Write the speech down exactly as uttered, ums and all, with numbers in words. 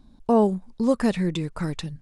Oh, look at her, dear Carton.